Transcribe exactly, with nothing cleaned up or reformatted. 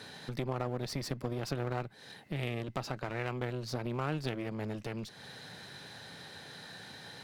El últim hora a veure si se podia celebrar eh, el passacarrer amb els animals, evidentment el temps